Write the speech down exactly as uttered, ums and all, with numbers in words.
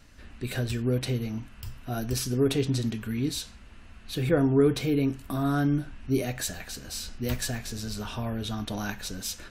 because you're rotating. Uh, this is the rotations in degrees. So here I'm rotating on the x-axis. The x-axis is the horizontal axis.